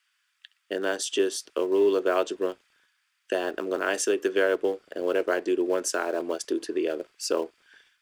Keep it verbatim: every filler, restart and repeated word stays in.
And that's just a rule of algebra that I'm going to isolate the variable, and whatever I do to one side, I must do to the other. So